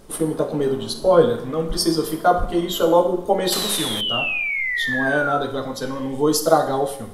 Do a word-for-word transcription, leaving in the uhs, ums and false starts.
O filme tá com medo de spoiler, não precisa ficar, porque isso é logo o começo do filme, tá? Isso não é nada que vai acontecer, não, não vou estragar o filme.